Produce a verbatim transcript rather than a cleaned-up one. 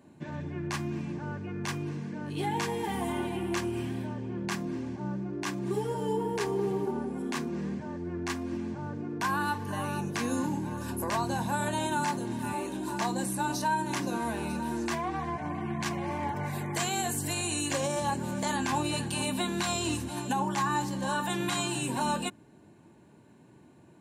Sunshine in the rain. This feeling that I know you're giving me, no lies, you're loving me, hugging.